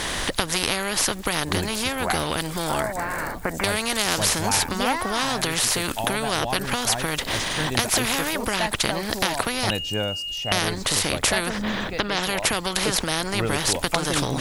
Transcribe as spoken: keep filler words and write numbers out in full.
of the heiress of Brandon a year ago and more. But during an absence, Mark Wilder's suit grew up and prospered, and Sir Harry Bracton acquiesced. And, to say truth, the matter troubled his manly breast but little.